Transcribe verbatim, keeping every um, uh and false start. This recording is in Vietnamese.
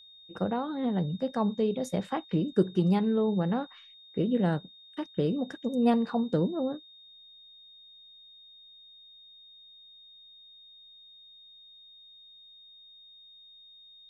ở đó hay là những cái công ty đó sẽ phát triển cực kỳ nhanh luôn, và nó kiểu như là phát triển một cách nhanh không tưởng luôn á.